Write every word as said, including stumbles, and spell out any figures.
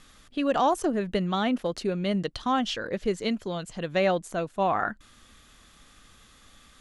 He would also have been mindful to amend the tonsure if his influence had availed so far.